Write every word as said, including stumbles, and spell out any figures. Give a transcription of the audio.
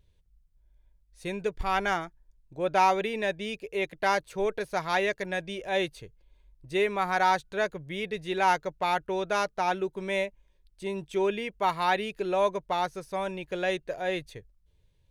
सिन्धफाना, गोदावरी नदीक एकटा छोट सहायक नदी अछि जे महाराष्ट्रक बीड जिलाक पाटोदा तालुकमे चिञ्चोली पहाड़ीक लगपाससँ निकलैत अछि।